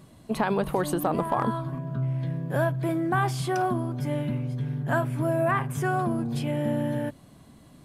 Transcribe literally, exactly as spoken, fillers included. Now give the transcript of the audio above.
time with horses on the farm. Up in my shoulders of where I told you.